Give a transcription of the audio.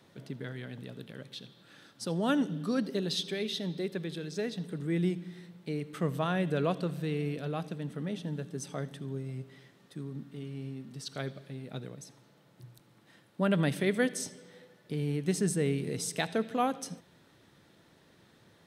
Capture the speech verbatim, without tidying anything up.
barrier in the other direction. So one good illustration data visualization could really uh, provide a lot of uh, a lot of information that is hard to uh, to uh, describe uh, otherwise. One of my favorites. Uh, this is a, a scatter plot.